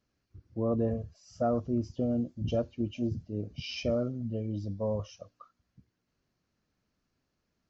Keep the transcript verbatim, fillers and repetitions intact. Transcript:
Where the southeastern jet reaches the shell there is a bore shock.